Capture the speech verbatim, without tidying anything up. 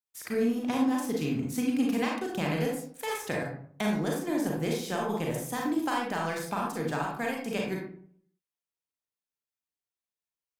screening, and messaging so you can connect with candidates faster. And listeners of this show will get a seventy-five dollars sponsor job credit to get your